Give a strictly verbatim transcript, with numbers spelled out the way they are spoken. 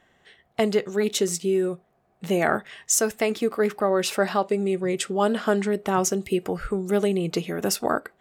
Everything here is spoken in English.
and it reaches you there. So thank you, Grief Growers, for helping me reach one hundred thousand people who really need to hear this work.